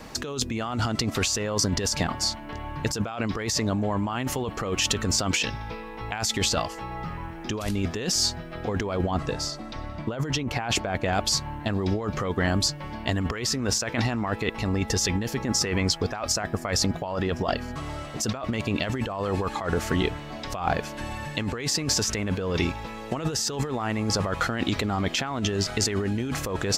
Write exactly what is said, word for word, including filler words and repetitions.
This goes beyond hunting for sales and discounts. It's about embracing a more mindful approach to consumption. Ask yourself, do I need this or do I want this? Leveraging cashback apps and reward programs and embracing the secondhand market can lead to significant savings without sacrificing quality of life. It's about making every dollar work harder for you. Five, embracing sustainability. One of the silver linings of our current economic challenges is a renewed focus